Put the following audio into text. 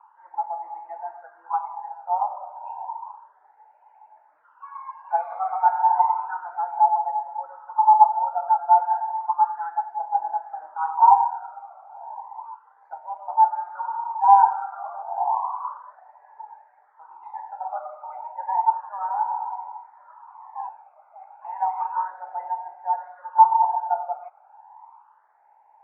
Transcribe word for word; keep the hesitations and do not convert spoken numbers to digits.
Yung mga pabibigyan sa diwa ni Kristo. Kayo naman mga nangangalinang katanda na may tumulong sa mga magulang na kaya yung mga inanak sa pananampalataya. Sagot mga nilong nila. Pag hindi ka sa lagot, hindi ko ibigyan na anak ko, ha? Ngayon ang mga sa bayang nangyari, sila namin ang pagtagpapin.